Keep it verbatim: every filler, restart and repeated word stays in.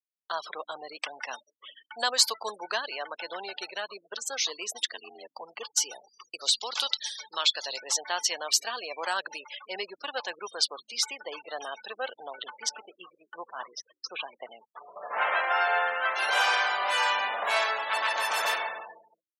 Afroamerikanka. Наместо кон Бугарија, Македонија ќе гради брза железничка линија кон Грција. И во спортот, машката репрезентација на Австралија во рагби е меѓу првата група спортисти да игра надпревар на Олимписките игри во Париз. Слушајте не.